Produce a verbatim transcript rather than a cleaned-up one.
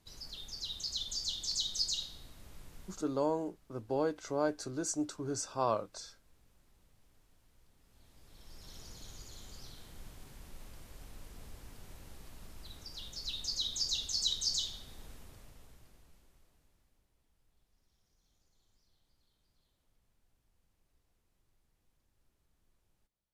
Along, the boy tried to listen to his heart.